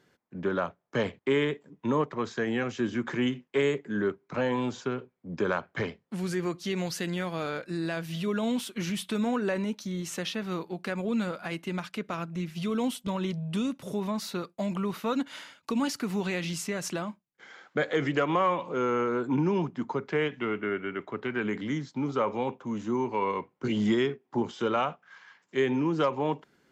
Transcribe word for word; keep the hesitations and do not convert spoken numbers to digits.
de la paix. Et notre Seigneur Jésus-Christ est le prince de la paix. Vous évoquiez, Monseigneur, euh, la violence. Justement, l'année qui s'achève au Cameroun a été marquée par des violences dans les deux provinces anglophones. Comment est-ce que vous réagissez à cela ? Ben, évidemment, euh, nous, du côté de, de, de, de côté de l'Église, nous avons toujours euh, prié pour cela et nous avons